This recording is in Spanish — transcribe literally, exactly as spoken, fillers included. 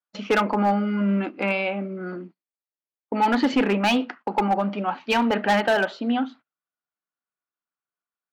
hicieron como un, eh, como no sé si remake o como continuación del Planeta de los Simios.